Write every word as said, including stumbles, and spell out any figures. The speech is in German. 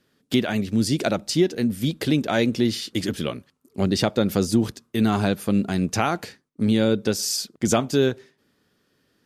geht eigentlich Musik adaptiert und wie klingt eigentlich X Y? Und ich habe dann versucht, innerhalb von einem Tag mir das gesamte